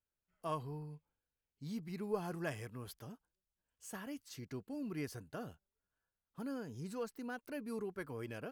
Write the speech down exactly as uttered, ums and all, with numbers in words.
अहो! यी बिरुवाहरूलाई हेर्नुहोस् त, साह्रै छिटो पो उम्रिएछन् त। हन हिजोअस्ति मात्रै बिउ रोपेको होइन र?